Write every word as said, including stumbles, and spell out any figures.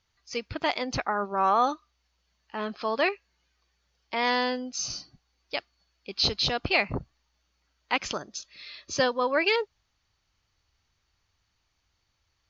So we put that into our raw um, folder, and yep, it should show up here. Excellent. So what we're going to